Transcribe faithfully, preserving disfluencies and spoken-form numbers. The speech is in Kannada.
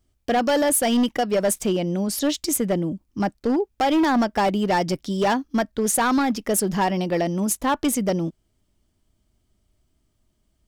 ಪ್ರಬಲ ಸೈನಿಕ ವ್ಯವಸ್ಥೆಯನ್ನು ಸೃಷ್ಟಿಸಿದನು ಮತ್ತು ಪರಿಣಾಮಕಾರಿ ರಾಜಕೀಯ ಮತ್ತು ಸಾಮಾಜಿಕ ಸುಧಾರಣೆಗಳನ್ನು ಸ್ಥಾಪಿಸಿದನು.